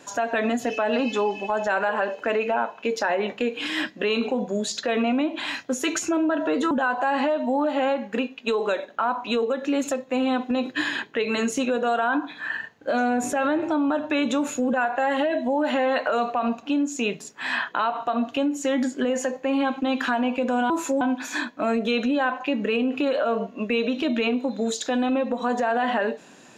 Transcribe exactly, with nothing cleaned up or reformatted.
नाश्ता करने से पहले, जो बहुत ज़्यादा हेल्प करेगा आपके चाइल्ड के ब्रेन को बूस्ट करने में। तो सिक्स नंबर पे जो आता है वो है ग्रीक योगर्ट। आप योगर्ट ले सकते हैं अपने प्रेगनेंसी के दौरान। सेवेंथ uh, नंबर पे जो फूड आता है वो है पंपकिन uh, सीड्स। आप पंपकिन सीड्स ले सकते हैं अपने खाने के दौरान। फूड uh, ये भी आपके ब्रेन के बेबी uh, के ब्रेन को बूस्ट करने में बहुत ज़्यादा हेल्प